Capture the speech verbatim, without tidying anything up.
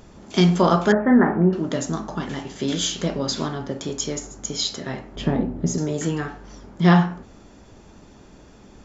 And for a person like me who does not quite like fish, that was one of the tastiest dish that I tried. It's amazing ah. Yeah.